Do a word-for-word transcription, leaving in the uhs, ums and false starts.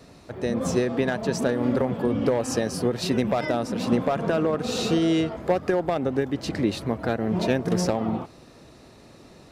Atenție, bine, acesta e un drum cu două sensuri, și din partea noastră și din partea lor, și poate o bandă de bicicliști, măcar în centru sau...